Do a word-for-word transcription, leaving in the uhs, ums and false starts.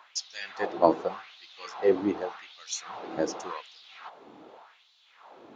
It's planted often because every healthy person has two of them.